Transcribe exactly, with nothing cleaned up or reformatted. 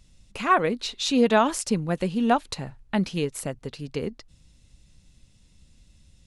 Carriage, she had asked him whether he loved her, and he had said that he did.